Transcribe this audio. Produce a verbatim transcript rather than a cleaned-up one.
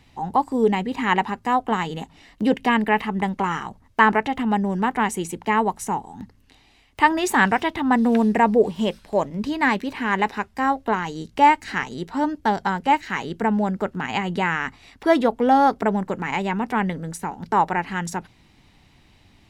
ก็คือนายพิธาและพรรคก้าวไกลเนี่ยหยุดการกระทำดังกล่าวตามรัฐธรรมนูญมาตราสี่สิบเก้าวรรคสองทั้งนี้ศาลรัฐธรรมนูญระบุเหตุผลที่นายพิธาและพรรคก้าวไกลแก้ไขเพิ่มเติมเอ่อแก้ไขประมวลกฎหมายอาญาเพื่อยกเลิกประมวลกฎหมายอาญามาตราหนึ่งหนึ่งสองต่อประธานสภา